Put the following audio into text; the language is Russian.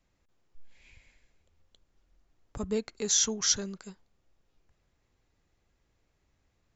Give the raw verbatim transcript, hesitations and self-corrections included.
побег из шоушенка